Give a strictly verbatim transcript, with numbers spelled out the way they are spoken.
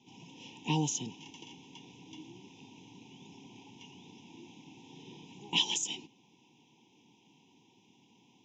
Allison. Allison.